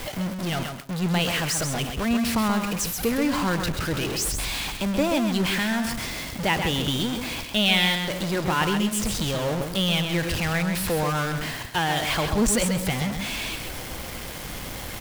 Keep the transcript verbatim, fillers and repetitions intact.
you know, you might have some like brain fog. It's very hard to produce. And then you have that baby, and your body needs to heal, and you're caring for a helpless infant.